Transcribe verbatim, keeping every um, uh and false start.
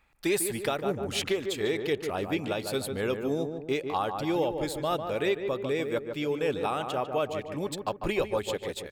તે સ્વીકારવું મુશ્કેલ છે કે ડ્રાઇવિંગ લાયસન્સ મેળવવું એ આરટીઓ ઓફિસમાં દરેક પગલે વ્યક્તિઓને લાંચ આપવા જેટલું જ અપ્રિય હોઈ શકે છે.